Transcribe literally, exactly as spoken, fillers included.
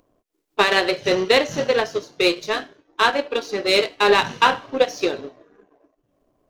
Para defenderse de la sospecha, ha de proceder a la abjuración.